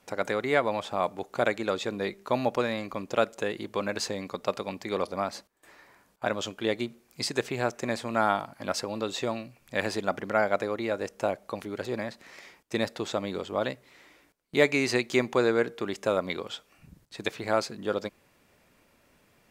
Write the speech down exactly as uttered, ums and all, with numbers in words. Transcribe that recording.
esta categoría. Vamos a buscar aquí la opción de cómo pueden encontrarte y ponerse en contacto contigo los demás. Haremos un clic aquí y si te fijas tienes una en la segunda opción, es decir, en la primera categoría de estas configuraciones, tienes tus amigos, ¿vale? Y aquí dice quién puede ver tu lista de amigos. Si te fijas, yo lo tengo.